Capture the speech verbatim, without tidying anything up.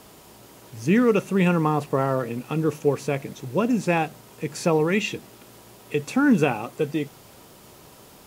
zero to three hundred miles per hour in under four seconds. What is that acceleration? It turns out that the